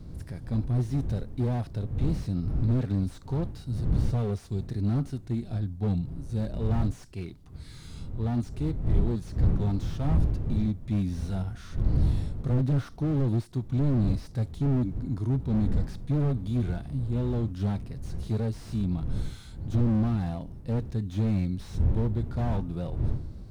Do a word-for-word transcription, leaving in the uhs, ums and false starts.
Композитор и автор песен Мерлин Скотт записала свой тринадцатый альбом The Landscape. Landscape переводится как ландшафт или пейзаж. Пройдя школу выступлений с такими группами, как Spiro Gira, Yellow Jackets, Hiroshima, John Mayall, Etta James, Bobby Caldwell,